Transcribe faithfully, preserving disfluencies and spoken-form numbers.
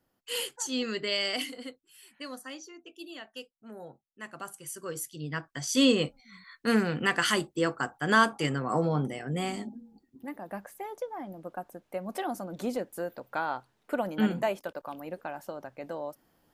チームで。でも最終的には結構もうなんかバスケすごい好きになったし、うん、なんか入ってよかったなっていうのは思うんだよね。なんか学生時代の部活ってもちろんその技術とかプロになりたうん、い人とかもいるからそうだけど、